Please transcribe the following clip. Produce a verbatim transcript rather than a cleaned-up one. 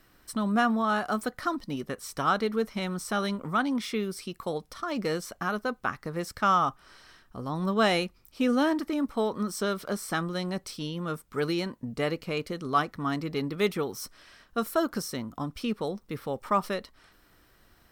personal memoir of the company that started with him selling running shoes he called Tigers out of the back of his car. Along the way, he learned the importance of assembling a team of brilliant, dedicated, like-minded individuals, of focusing on people before profit,